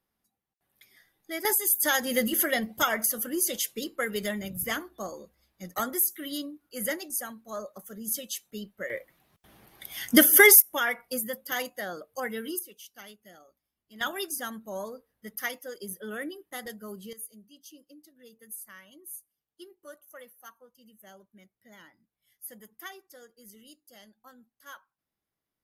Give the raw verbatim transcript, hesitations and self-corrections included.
Let us study the different parts of a research paper with an example. And on the screen is an example of a research paper. The first part is the title or the research title. In our example, the title is Learning Pedagogies in Teaching Integrated Science, Input for a Faculty Development Plan. So the title is written on top